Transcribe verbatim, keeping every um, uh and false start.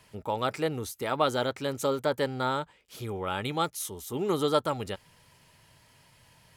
हाँगकाँगांतल्या नुस्त्या बाजारांतल्यान चलतां तेन्ना हिंवळाणी मात सोंसूंक नजो जाता म्हज्यान.